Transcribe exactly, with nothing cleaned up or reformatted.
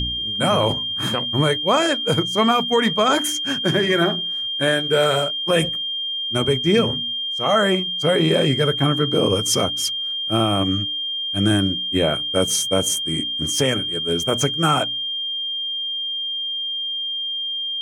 no. no. I'm like, what? Somehow forty bucks, you know? And uh, like, no big deal. Mm-hmm. Sorry. Sorry. Yeah, you got a counterfeit bill. That sucks. Um, and then, yeah, that's that's the insanity of this. That's like not